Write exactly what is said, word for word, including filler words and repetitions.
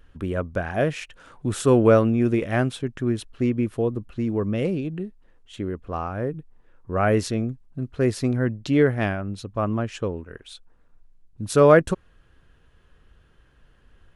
be abashed, who so well knew the answer to his plea before the plea were made," she replied, rising and placing her dear hands upon my shoulders. And so I told